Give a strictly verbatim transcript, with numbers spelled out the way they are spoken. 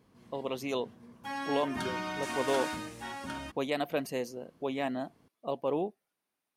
el Brasil, Colòmbia, l'Equador, Guaiana Francesa, Guaiana, el Perú.